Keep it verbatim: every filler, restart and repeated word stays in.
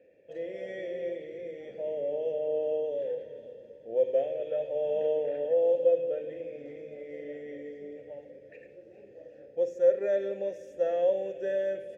وسر المستودع